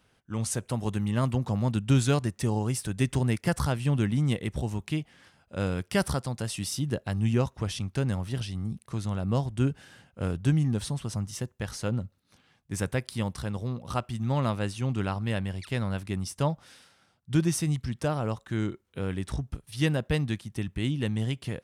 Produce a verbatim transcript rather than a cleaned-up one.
Le onze septembre deux mille un, donc en moins de deux heures, des terroristes détournaient quatre avions de ligne et provoquaient euh, quatre attentats suicides à New York, Washington et en Virginie, causant la mort de euh, deux mille neuf cent soixante-dix-sept personnes. Des attaques qui entraîneront rapidement l'invasion de l'armée américaine en Afghanistan. Deux décennies plus tard, alors que euh, les troupes viennent à peine de quitter le pays, l'Amérique